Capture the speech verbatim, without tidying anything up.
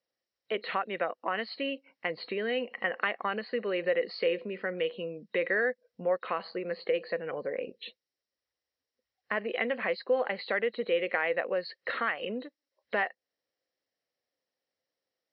it taught me about honesty and stealing, and I honestly believe that it saved me from making bigger, more costly mistakes at an older age. At the end of high school, I started to date a guy that was kind, but